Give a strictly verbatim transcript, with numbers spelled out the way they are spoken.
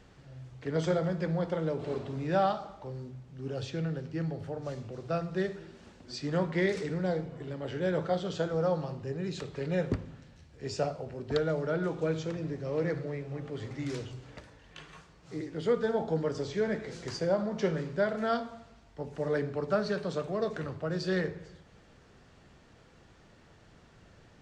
que no solamente muestran la oportunidad con duración en el tiempo en forma importante, sino que en, una, en la mayoría de los casos se ha logrado mantener y sostener esa oportunidad laboral, lo cual son indicadores muy, muy positivos. Eh, nosotros tenemos conversaciones que, que se dan mucho en la interna por, por la importancia de estos acuerdos, que nos parece